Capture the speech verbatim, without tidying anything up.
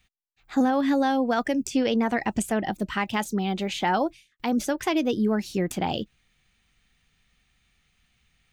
Hello, hello. Welcome to another episode of the Podcast Manager Show. I'm so excited that you are here today.